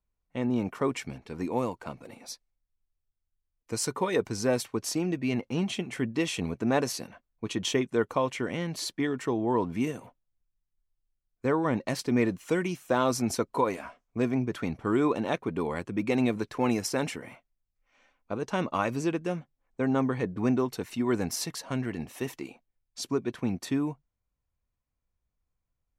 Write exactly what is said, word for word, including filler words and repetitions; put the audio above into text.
and the encroachment of the oil companies. The Sequoia possessed what seemed to be an ancient tradition with the medicine, which had shaped their culture and spiritual worldview. There were an estimated thirty thousand Sequoia living between Peru and Ecuador at the beginning of the twentieth century. By the time I visited them, their number had dwindled to fewer than six hundred fifty, split between two